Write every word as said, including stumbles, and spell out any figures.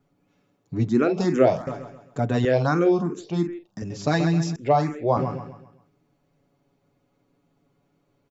Vigilante Drive, Kadayanallur Street, and Science Drive one.